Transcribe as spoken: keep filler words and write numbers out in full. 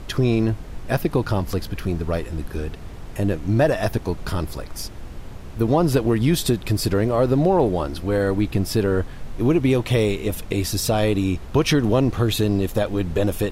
between ethical conflicts between the right and the good, and meta-ethical conflicts. The ones that we're used to considering are the moral ones, where we consider, would it be okay if a society butchered one person if that would benefit